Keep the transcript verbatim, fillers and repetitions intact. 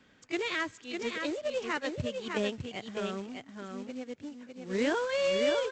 I'm going to ask you, does anybody have a piggy bank at home? At home? Anybody have a piggy bank? Really? Really?